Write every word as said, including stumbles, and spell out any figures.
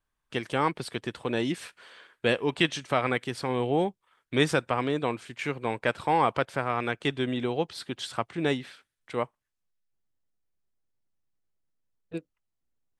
quelqu'un parce que t'es trop naïf, ben ok, tu te fais arnaquer cent euros, mais ça te permet dans le futur, dans quatre ans, à pas te faire arnaquer deux mille euros parce que tu seras plus naïf, tu vois.